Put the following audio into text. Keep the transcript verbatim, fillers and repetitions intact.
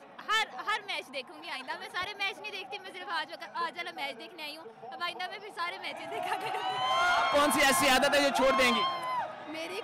हर हर match देखूंगी आइंदा। मैं सारे मैच नहीं देखती, मैं सिर्फ आज आज वाला मैच देखने आई हूँ। अब आइंदा मैं फिर सारे मैचेस देखा करूँगी। कौन सी ऐसी आदत है जो छोड़ देंगी? मेरी